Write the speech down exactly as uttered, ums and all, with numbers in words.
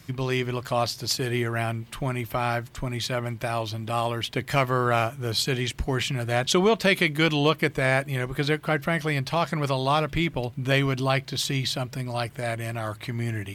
We believe it'll cost the city around twenty-five thousand dollars, twenty-seven thousand dollars to cover uh, the city's portion of that. So we'll take a good look at that, you know, because quite frankly, in talking with a lot of people, they would like to see something like that in our community.